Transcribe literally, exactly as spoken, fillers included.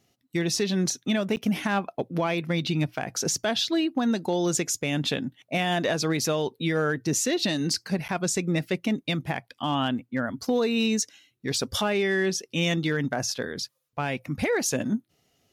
Your decisions, you know, they can have wide-ranging effects, especially when the goal is expansion. And as a result, your decisions could have a significant impact on your employees, your suppliers, and your investors. By comparison,